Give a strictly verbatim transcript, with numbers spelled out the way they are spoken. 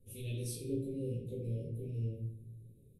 Al final es solo como, como, como